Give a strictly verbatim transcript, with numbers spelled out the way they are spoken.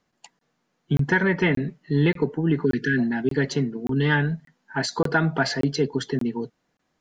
Interneten leku publikoetan nabigatzen dugunean, askotan pasahitza ikusten digu.